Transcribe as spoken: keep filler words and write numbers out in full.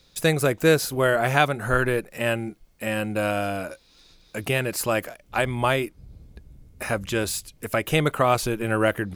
things like this where I haven't heard it, and and uh, again, it's like I might have just, if I came across it in a record